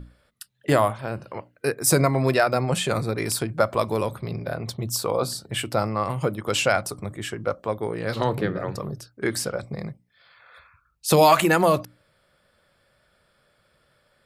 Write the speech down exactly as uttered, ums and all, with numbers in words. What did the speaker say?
Ja, hát szerintem amúgy Ádám most jön az a rész, hogy beplagolok mindent, mit szólsz, és utána hagyjuk a srácoknak is, hogy beplagolják okay, mindent, bro. Amit ők szeretnének. Szóval aki nem adott